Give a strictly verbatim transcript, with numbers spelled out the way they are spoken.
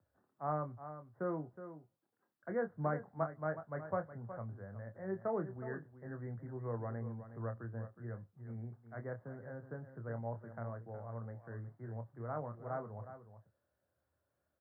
Um, so, so I guess my my, my, my question comes in, and it's always weird interviewing people who are running to represent, you know, me, I guess, in, in a sense, because like, I'm also kind of like, well, I want to make sure he wants to do what I want, what I would want.